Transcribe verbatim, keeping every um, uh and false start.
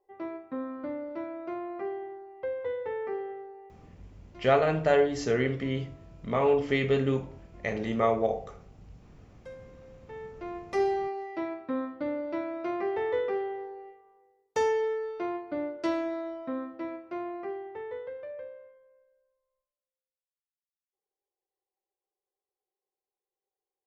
Jalan Tari Serimpi, Mount Faber Loop, and Limau Walk.